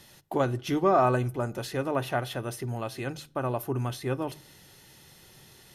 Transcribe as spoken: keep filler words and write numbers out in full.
Coadjuva a la implantació de la xarxa de simulacions per a la formació dels